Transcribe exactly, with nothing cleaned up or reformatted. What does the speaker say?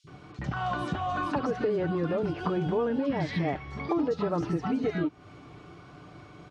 Ako ste jedni od onih koji vole nejasne, onda će vam se svidjeti